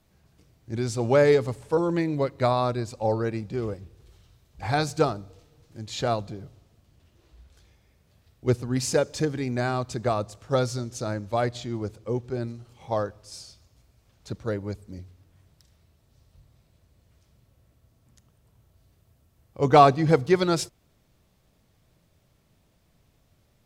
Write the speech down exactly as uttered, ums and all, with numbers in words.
It is a way of affirming what God is already doing, has done, and shall do. With receptivity now to God's presence, I invite you with open hearts to pray with me. Oh God, you have given us